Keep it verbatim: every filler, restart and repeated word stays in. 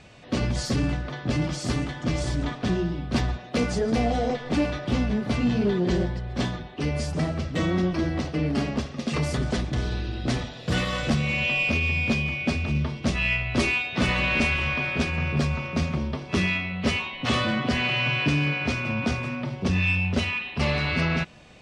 D C, D C, D C E. It's electric, can you feel it? It's that rolling electricity.